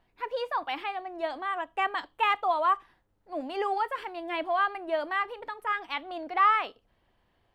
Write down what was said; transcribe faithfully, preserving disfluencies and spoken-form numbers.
ถ้าพี่ส่งไปให้แล้วมันเยอะมากแล้วแกมาแก้ตัวว่าหนูไม่รู้ว่าจะทำยังไงเพราะว่ามันเยอะมากพี่ไม่ต้องจ้างแอดมินก็ได้